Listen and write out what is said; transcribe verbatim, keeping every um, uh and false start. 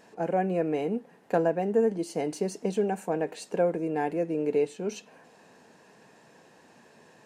erròniament, que la venda de llicències és una font extraordinària d'ingressos